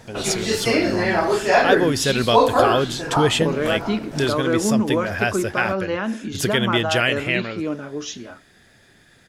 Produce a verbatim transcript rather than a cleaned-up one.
And that's sort of normal. I've always said it about the college tuition, like there's going to be something that has to happen. It's going to be a giant hammer.